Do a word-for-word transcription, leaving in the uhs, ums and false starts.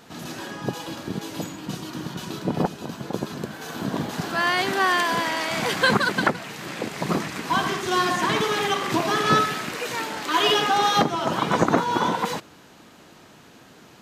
バイバイ。本日は最後までのご観覧ありがとうございました。